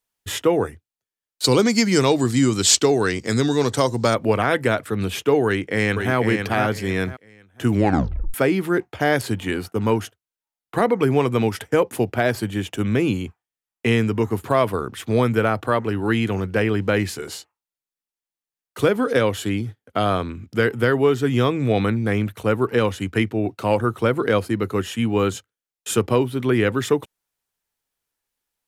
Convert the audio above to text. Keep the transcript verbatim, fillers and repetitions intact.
story. So let me give you an overview of the story, and then we're going to talk about what I got from the story and how it ties in to one of my favorite passages, the most, probably one of the most helpful passages to me in the book of Proverbs, one that I probably read on a daily basis. Clever Elsie, um, there there was a young woman named Clever Elsie. People called her Clever Elsie because she was supposedly ever so